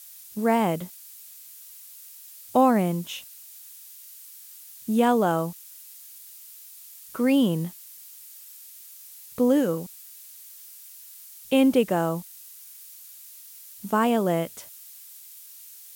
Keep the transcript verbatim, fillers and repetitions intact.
red, orange, yellow, green, blue, indigo, violet,